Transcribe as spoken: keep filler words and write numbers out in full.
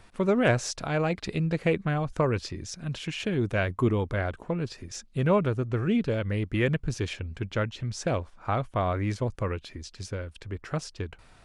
For the rest, I like to indicate my authorities and to show their good or bad qualities, in order that the reader may be in a position to judge himself how far these authorities deserve to be trusted.